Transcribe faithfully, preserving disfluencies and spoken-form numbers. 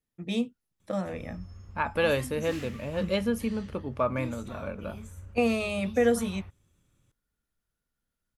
Vi todavía. Ah, pero ese es el de... ese- Eso sí me preocupa menos, la verdad. Eh, pero sí,